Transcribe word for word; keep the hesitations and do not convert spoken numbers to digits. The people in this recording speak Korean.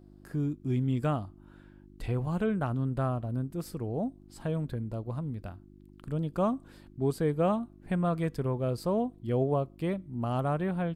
그 의미가 대화를 나눈다라는 뜻으로 사용된다고 합니다. 그러니까 모세가 회막에 들어가서 여호와께 말하려 할